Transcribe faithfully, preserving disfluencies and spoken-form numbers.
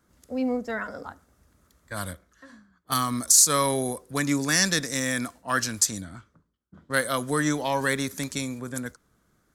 We moved around a lot. Got it. Um, so when you landed in Argentina, right, uh, were you already thinking within a